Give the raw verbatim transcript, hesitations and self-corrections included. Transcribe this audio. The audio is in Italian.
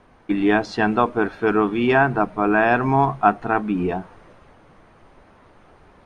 Si andò per ferrovia da Palermo a Trabia.